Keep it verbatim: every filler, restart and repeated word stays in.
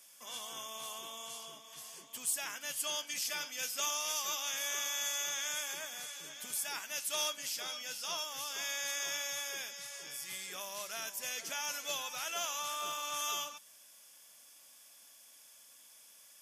تو صحنه تو میشم یه زاهد، تو صحنه تو میشم یه زاهد، زیارت کرب و بلا